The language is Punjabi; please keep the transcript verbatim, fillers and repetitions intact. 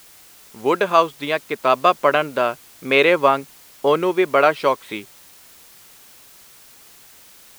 ਵੁੱਡ-ਹਾਊਸ ਦੀਆਂ ਕਿਤਾਬਾਂ ਪੜ੍ਹਨ ਦਾ ਮੇਰੇ ਵਾਂਗ ਉਹਨੂੰ ਵੀ ਬੜਾ ਸ਼ੌਕ ਸੀ.